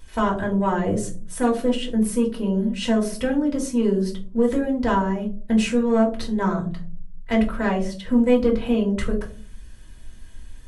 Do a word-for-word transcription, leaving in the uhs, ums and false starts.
thought unwise, selfish and seeking, shall sternly disused wither and die, and shrivel up to naught. And Christ, whom they did hang twixt